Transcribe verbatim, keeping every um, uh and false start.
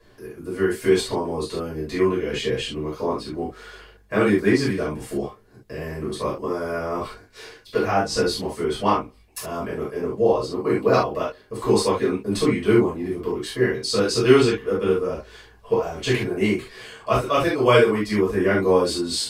The very first time I was doing a deal negotiation, and my client said, well, how many of these have you done before? And it was like, well, it's a bit hard to say this is my first one. Um, and, it, and it was, and it went well. But of course, like in, until you do one, you never build experience. So, so there was a, a bit of a uh, chicken and egg. I, th I think the way that we deal with our young guys is